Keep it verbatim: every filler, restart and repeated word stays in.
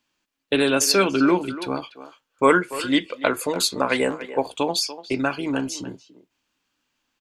Elle est la sœur de Laure Victoire, Paul, Philippe, Alphonse, Marianne, Hortense et Marie Mancini.